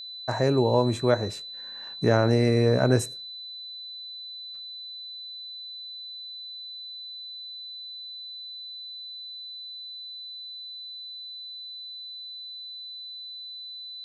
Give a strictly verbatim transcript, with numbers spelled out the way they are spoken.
حلو، اه مش وحش يعني. انا س...